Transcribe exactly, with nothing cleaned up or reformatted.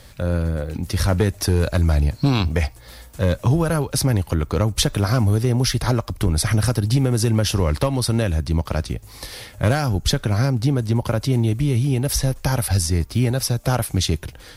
آه انتخابات آه ألمانيا. به آه هو راهو اسمعني نقول لك راهو بشكل عام هذا مش يتعلق بتونس، احنا خاطر ديما مازال مشروع تو وصلنا لها الديمقراطيه. راهو بشكل عام ديما الديمقراطيه النيابيه هي نفسها تعرف هزات، هي نفسها تعرف مشاكل.